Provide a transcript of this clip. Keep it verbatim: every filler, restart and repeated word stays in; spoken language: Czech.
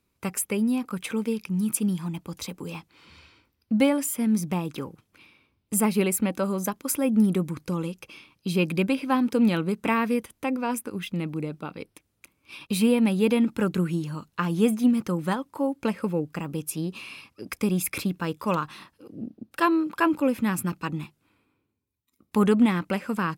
tak stejně jako člověk nic jinýho nepotřebuje. Byl jsem s Béďou. Zažili jsme toho za poslední dobu tolik, že kdybych vám to měl vyprávět, tak vás to už nebude bavit. Žijeme jeden pro druhýho a jezdíme tou velkou plechovou krabicí, který skřípají kola, kam, kamkoliv nás napadne. Podobná plechová